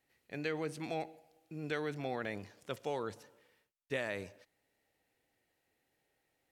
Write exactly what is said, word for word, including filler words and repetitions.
And there was more, there was morning, the fourth day.